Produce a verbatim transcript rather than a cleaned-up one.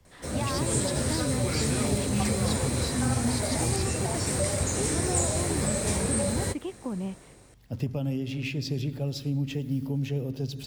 A ty, Pane Ježíši, si říkal svým učedníkům, že Otec